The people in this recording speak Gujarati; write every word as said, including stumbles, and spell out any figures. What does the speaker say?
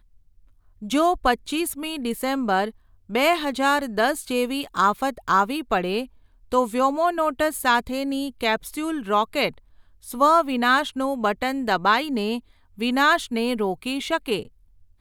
જો પચ્ચીસમી ડિસેમ્બર, બે હજાર દસ જેવી આફત આવી પડે, તો વ્યોમોનોટસ સાથેની કેપ્સ્યુલ રોકેટ, સ્વ વિનાશનું બટન દબાઈને વિનાશને રોકી શકે.